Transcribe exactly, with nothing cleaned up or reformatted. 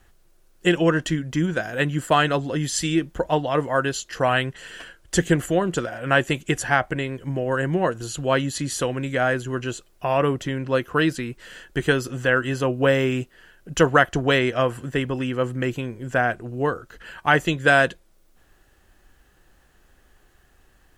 in order to do that. And you find, a, you see a lot of artists trying to conform to that. And I think it's happening more and more. This is why you see so many guys who are just auto-tuned like crazy, because there is a way, direct way of, they believe, of making that work. I think that